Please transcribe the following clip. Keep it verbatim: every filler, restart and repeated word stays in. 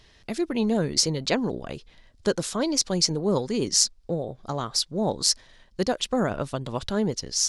Everybody knows, in a general way, that the finest place in the world is, or alas was, the Dutch borough of Vondervoort-Eimiters.